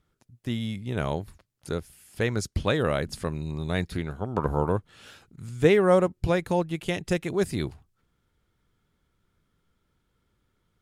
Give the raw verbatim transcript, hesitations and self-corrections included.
the, you know, the famous playwrights from the nineteen hundreds, they wrote a play called You Can't Take It With You.